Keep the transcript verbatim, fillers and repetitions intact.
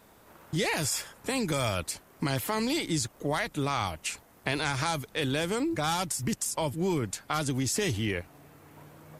Yes, thank God. My family is quite large, and I have eleven guards bits of wood, as we say here.